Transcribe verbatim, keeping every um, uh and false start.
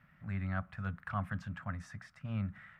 leading up to the conference in twenty sixteen,